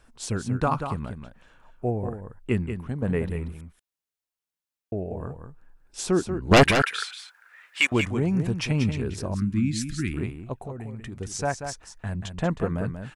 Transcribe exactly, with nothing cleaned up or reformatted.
certain document, or incriminating, or certain letters. He would ring the changes on these three according to the sex and temperament